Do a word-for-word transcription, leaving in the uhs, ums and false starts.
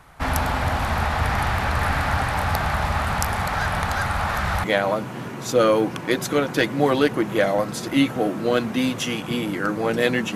Gallon, so it's going to take more liquid gallons to equal one D G E or one energy